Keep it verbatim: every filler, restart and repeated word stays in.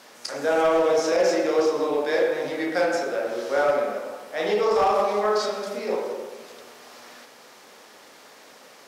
And then all it says, he goes a little bit and he repents of that as well, you know. And he goes off and he works in the field.